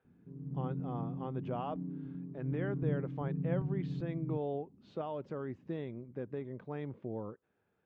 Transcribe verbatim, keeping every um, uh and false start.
on uh, on the job, and they're there to find every single solitary thing that they can claim for.